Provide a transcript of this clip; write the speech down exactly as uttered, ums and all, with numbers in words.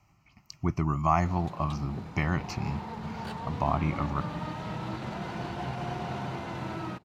with the revival of the baryton, a body of